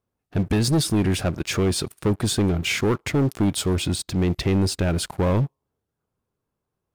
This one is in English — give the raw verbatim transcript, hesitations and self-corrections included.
and business leaders have the choice of focusing on short-term food sources to maintain the status quo,